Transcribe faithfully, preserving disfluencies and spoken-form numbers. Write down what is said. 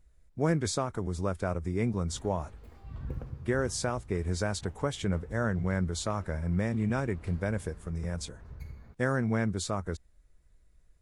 Wan-Bissaka was left out of the England squad. Gareth Southgate has asked a question of Aaron Wan-Bissaka, and Man United can benefit from the answer. Aaron Wan-Bissaka